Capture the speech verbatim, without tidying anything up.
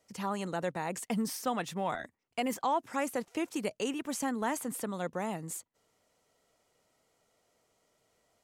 Italian leather bags, and so much more. And is all priced at fifty to eighty percent less than similar brands.